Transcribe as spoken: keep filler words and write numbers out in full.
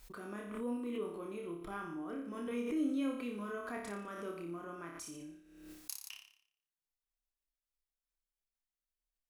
duka maduong' miluongo ni Rupaa Mall mondo idhi inyiew gimoro kata madho gimoro matin.